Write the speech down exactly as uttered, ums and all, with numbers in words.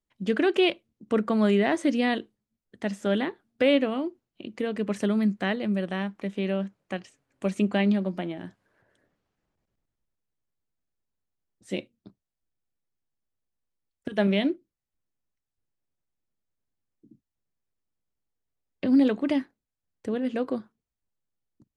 Yo creo que por comodidad sería estar sola, pero eh, creo que por salud mental, en verdad, prefiero estar por cinco años acompañada. Sí. ¿Tú también? Es una locura. Te vuelves loco.